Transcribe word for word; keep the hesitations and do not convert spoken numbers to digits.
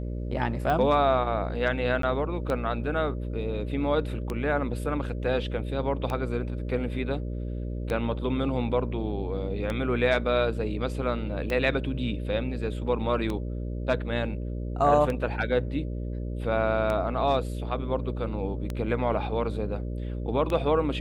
يعني فاهم. هو يعني انا برضو كان عندنا في في مواد في الكليه، انا بس انا ما خدتهاش، كان فيها برضو حاجه زي اللي انت بتتكلم فيه ده. كان مطلوب منهم برضو آه، يعملوا لعبه زي مثلا اللي هي لعبه اتنين دي، فاهمني، زي سوبر ماريو، باك مان، عارف اه. انت الحاجات دي. فانا اه صحابي برضو كانوا بيتكلموا على حوار زي ده، وبرضو حوار المشاريع